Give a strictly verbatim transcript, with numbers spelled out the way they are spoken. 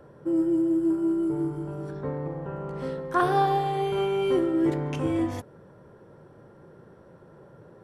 I would give